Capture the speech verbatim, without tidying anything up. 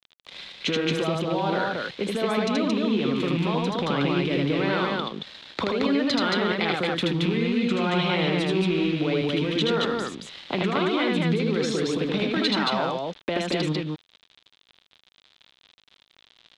Germs love water. It's their ideal medium for multiplying and getting around. Putting in the time and effort to really dry hands will mean way fewer germs. And drying hands vigorously with a paper towel, best in